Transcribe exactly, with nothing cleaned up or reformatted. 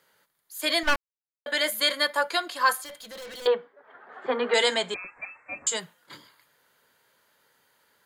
Senin böyle zerine takıyorum ki hasret giderebileyim. Seni göremediğim için.